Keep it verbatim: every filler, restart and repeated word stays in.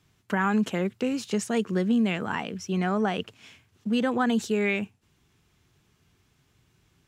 brown characters just like living their lives, you know, like we don't want to hear